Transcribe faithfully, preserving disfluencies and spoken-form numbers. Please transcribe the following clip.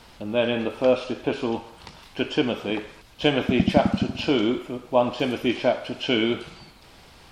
And then in the first epistle to Timothy, Timothy chapter two, First Timothy chapter two,